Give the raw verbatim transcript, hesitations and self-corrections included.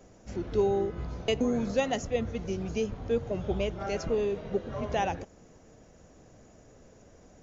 photo. Pour un aspect un peu dénudé peut compromettre peut-être beaucoup plus tard la